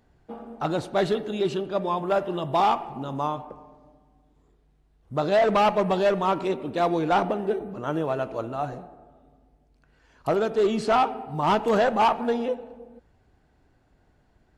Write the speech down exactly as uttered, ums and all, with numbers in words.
अगर special creation का मामला है तो ना बाप ना मां, बगैर बाप और बगैर मां के तो क्या वो इलाह बन गए? बनाने वाला तो अल्लाह है। हजरत ईसा मां तो है, बाप नहीं है।